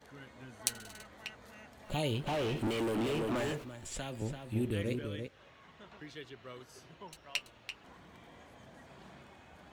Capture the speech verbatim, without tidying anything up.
Kai, neno lema savo yudore. Appreciate you, bros. No problem.